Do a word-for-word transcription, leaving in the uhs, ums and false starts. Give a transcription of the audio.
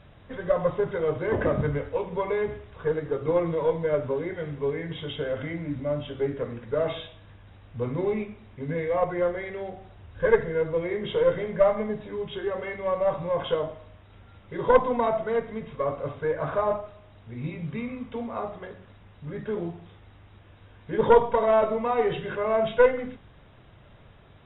וגם בספר הזה, כאן זה מאוד בולט, חלק גדול מאוד מהדברים הם דברים ששייכים לזמן שבית המקדש בנוי, במהרה בימינו, חלק מן הדברים שייכים גם למציאות של ימינו אנחנו עכשיו. הלכות טומאת מת מצוות עשה אחת, והיא דין טומאת מת, בלי פירוט. הלכות פרה אדומה יש בכללן שתי מצוות.